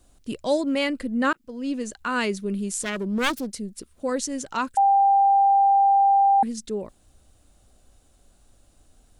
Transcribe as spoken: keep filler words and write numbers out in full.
The old man could not believe his eyes when he saw the multitudes of horses, oxen, his door.